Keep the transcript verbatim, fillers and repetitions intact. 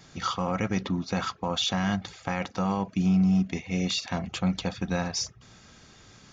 خواره به دوزخ باشند فردا بینی بهشت همچون کف دست.